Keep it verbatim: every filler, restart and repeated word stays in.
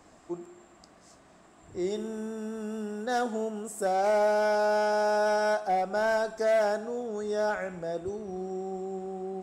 إنهم ساء ما كانوا يعملون